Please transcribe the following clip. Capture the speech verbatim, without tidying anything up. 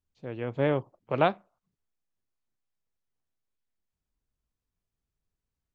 Se oyó feo. Hola.